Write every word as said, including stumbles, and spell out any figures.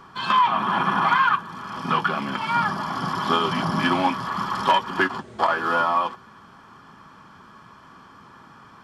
No comment. So you, you don't want to talk to people while you're out.